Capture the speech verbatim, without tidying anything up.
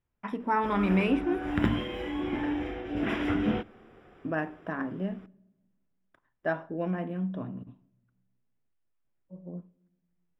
Aqui, qual é o nome mesmo? Batalha da Rua Maria Antônia.